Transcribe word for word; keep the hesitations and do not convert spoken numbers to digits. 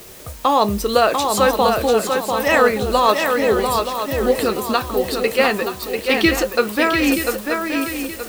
Arms lurched Arms so far forward, so far very large, very large, walking on its knuckles. Again, it gives a very, a very